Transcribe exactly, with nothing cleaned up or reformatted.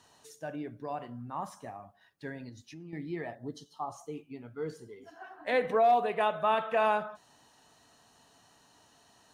study abroad in Moscow during his junior year at Wichita State University. Hey, bro, they got vodka.